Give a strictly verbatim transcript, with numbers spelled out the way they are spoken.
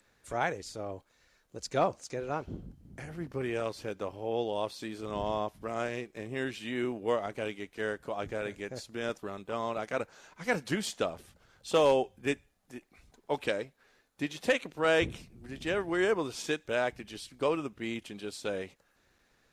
Friday, so let's go. Let's get it on. Everybody else had the whole off season off, right? And here's you. Where I got to get Garrett Cole, I got to get Smith, Rondon. I got to, I got to do stuff. So did, did, okay. Did you take a break? Did you ever? Were you able to sit back? Did you just go to the beach and just say,